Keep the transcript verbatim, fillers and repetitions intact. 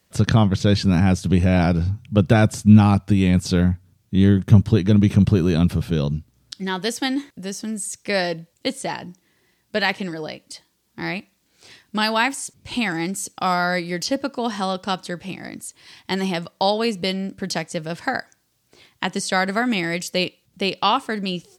It's a conversation that has to be had, but that's not the answer. You're complete going to be completely unfulfilled. Now this one, this one's good. It's sad, but I can relate. All right. My wife's parents are your typical helicopter parents, and they have always been protective of her. At the start of our marriage, they, they offered me